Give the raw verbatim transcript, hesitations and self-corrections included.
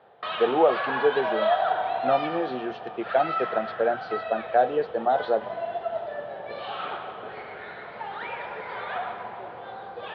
de l'u al quinze de juny. Nòmines i justificants de transferències bancàries de març a abril.